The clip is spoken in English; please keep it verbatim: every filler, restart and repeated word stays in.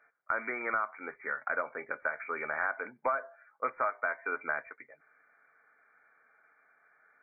I'm being an optimist here. I don't think that's actually going to happen, but let's talk back to this matchup again.